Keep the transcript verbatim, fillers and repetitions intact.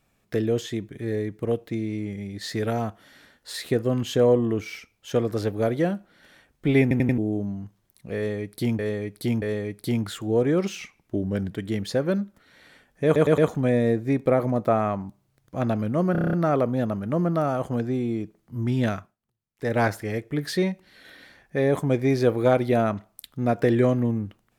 τελειώσει η πρώτη σειρά σχεδόν σε όλους, σε όλα τα ζευγάρια, πλην του ε, King, ε, King, ε, King's Warriors που μένει το Game επτά. Έχουμε δει πράγματα αναμενόμενα, αλλά μη αναμενόμενα. Έχουμε δει μία τεράστια έκπληξη. Έχουμε δει ζευγάρια να τελειώνουν